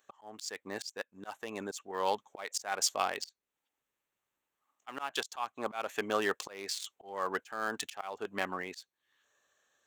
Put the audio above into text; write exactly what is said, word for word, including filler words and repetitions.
homesickness that nothing in this world quite satisfies. I'm not just talking about a familiar place or a return to childhood memories.